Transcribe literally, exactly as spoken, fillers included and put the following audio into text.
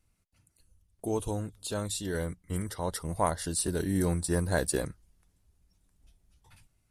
郭通，江西人，明朝成化时期的御用监太监。